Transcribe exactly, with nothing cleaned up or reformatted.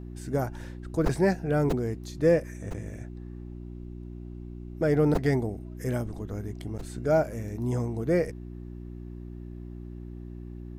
ですが、ここですね、ラングエッジで、えーまあ、いろんな言語を選ぶことができますが、えー、日本語で